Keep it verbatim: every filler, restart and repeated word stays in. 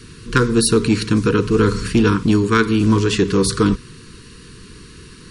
tak wysokich temperaturach chwila nieuwagi i może się to skończyć